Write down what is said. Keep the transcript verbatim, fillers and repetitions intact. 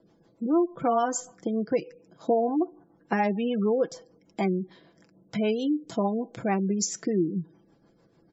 Blue Cross Tingquit Home, Ivy Road, and Pei Tong Primary School.